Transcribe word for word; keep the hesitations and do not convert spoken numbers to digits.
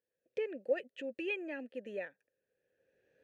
ᱢᱤᱫᱴᱮᱱ ᱜᱚᱡ ᱪᱩᱴᱤᱭᱟᱹᱧ ᱧᱟᱢ ᱠᱮᱫᱮᱭᱟ᱾